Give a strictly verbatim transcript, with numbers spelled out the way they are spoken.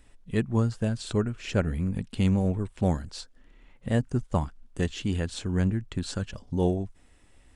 It was that sort of shuddering that came over Florence at the thought that she had surrendered to such a low